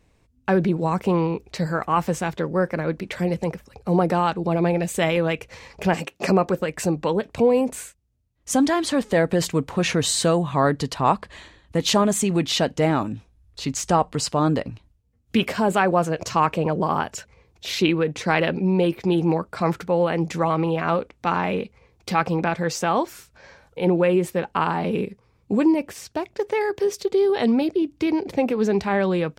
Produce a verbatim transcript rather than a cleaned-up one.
I would be walking to her office after work and I would be trying to think of like, oh my God, what am I going to say? Like, can I come up with like some bullet points? Sometimes her therapist would push her so hard to talk that Shaughnessy would shut down. She'd stop responding. Because I wasn't talking a lot, she would try to make me more comfortable and draw me out by talking about herself in ways that I wouldn't expect a therapist to do, and maybe didn't think it was entirely a